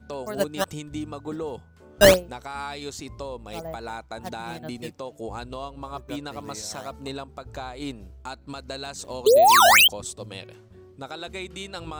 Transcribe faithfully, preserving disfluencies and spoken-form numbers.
ito, ngunit hindi magulo. Nakaayos ito, may palatandaan din ito kung ano ang mga pinakamasarap nilang pagkain at madalas orderin ng customer. Nakalagay din ang mga